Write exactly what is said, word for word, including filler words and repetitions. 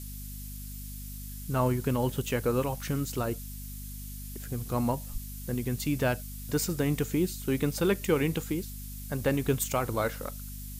Now you can also check other options, like if you can come up, then you can see that this is the interface. So you can select your interface and then you can start Wireshark.